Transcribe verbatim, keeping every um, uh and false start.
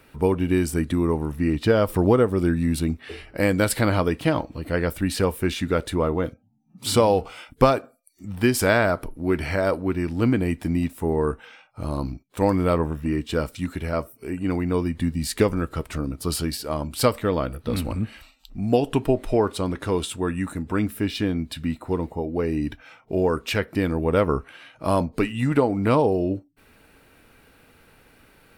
boat it is, they do it over V H F or whatever they're using. And that's kind of how they count. Like, I got three sailfish, you got two, I win. Mm-hmm. So, but this app would have, would eliminate the need for um, throwing it out over V H F. You could have, you know, we know they do these Governor Cup tournaments. Let's say um, South Carolina does mm-hmm. one. Multiple ports on the coast where you can bring fish in to be quote unquote weighed or checked in or whatever. Um, but you don't know